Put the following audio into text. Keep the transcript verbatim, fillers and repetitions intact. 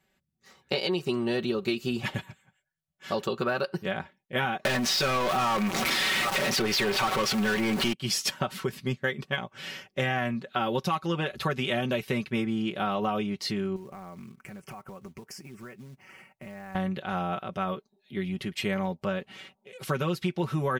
Anything nerdy or geeky, I'll talk about it. Yeah, yeah. And so, um, and so he's here to talk about some nerdy and geeky stuff with me right now. And uh, we'll talk a little bit toward the end, I think, maybe uh, allow you to um, kind of talk about the books that you've written and uh, about your YouTube channel. But for those people who are